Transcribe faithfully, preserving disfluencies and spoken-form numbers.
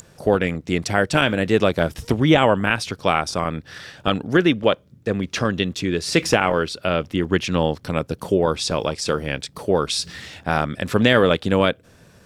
recording the entire time. And I did like a three hour masterclass on, on really what then we turned into the six hours of the original kind of the core Sell It Like Sirhan course. Um, and from there, we're like, you know what?